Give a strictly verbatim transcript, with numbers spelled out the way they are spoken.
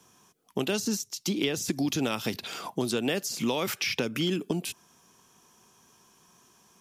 Und das ist die erste gute Nachricht. Unser Netz läuft stabil und